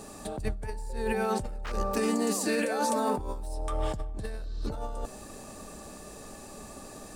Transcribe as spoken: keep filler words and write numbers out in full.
Тебе серьезно, хоть ты не серьезно вовсе.